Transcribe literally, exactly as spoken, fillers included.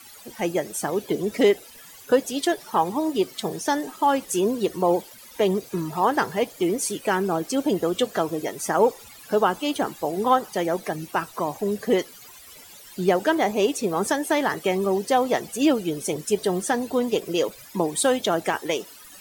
係人手短缺。佢指出，航空業重新開展業務並唔可能喺短時間內招聘到足夠嘅人手。佢話機場保安就有近百個空缺。而由今日起前往新西蘭嘅澳洲人，只要完成接種新冠疫苗，無需再隔離。